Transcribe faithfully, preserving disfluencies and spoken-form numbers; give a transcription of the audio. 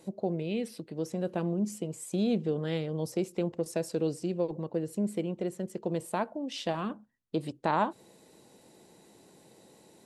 no começo, que você ainda está muito sensível, né? Eu não sei se tem um processo erosivo, alguma coisa assim, seria interessante você começar com o chá, evitar